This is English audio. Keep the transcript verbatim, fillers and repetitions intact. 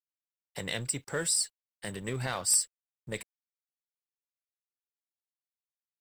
An empty purse and a new house make